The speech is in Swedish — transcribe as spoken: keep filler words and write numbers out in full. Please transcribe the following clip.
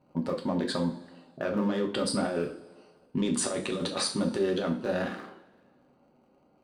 att man liksom, även om man gjort en sån här mid-cycle adjustment i ränte